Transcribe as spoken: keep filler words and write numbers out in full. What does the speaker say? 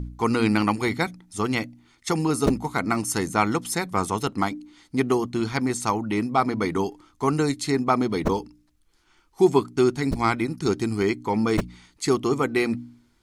Có nơi nắng nóng gay gắt, gió nhẹ. Trong mưa dông có khả năng xảy ra lốc sét và gió giật mạnh, nhiệt độ từ hai mươi sáu đến ba mươi bảy độ, có nơi trên ba mươi bảy độ. Khu vực từ Thanh Hóa đến Thừa Thiên Huế có mây, chiều tối và đêm